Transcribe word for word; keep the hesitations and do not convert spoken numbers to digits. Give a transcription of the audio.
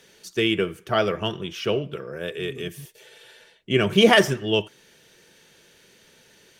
state of Tyler Huntley's shoulder. If, you know, he hasn't looked